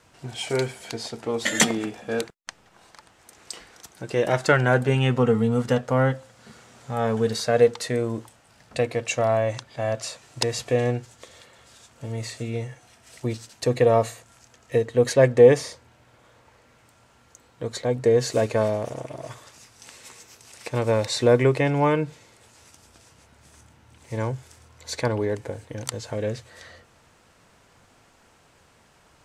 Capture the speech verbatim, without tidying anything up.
I'm not sure if it's supposed to be hit. Okay, after not being able to remove that part, uh, we decided to take a try at this pin. Let me see. We took it off. It looks like this. Looks like this, like a kind of a slug looking one. You know, it's kind of weird, but yeah, that's how it is.